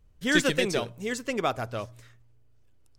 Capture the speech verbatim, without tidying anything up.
Here's the thing, though. It. Here's the thing about that, though.